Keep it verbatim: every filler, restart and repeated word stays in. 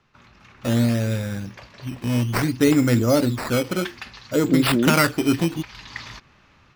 é, um desempenho melhor, etcétera. Aí eu penso, uhum. caraca, eu tenho que